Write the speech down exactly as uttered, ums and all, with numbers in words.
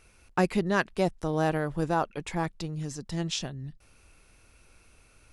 I could not get the letter without attracting his attention.